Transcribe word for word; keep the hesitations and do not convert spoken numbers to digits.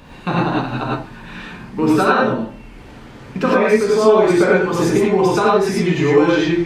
Gostaram? Então é isso, pessoal. Eu espero que vocês tenham gostado desse vídeo de hoje.